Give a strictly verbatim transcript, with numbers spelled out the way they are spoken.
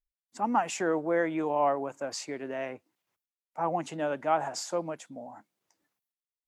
So I'm not sure where you are with us here today, but I want you to know that God has so much more.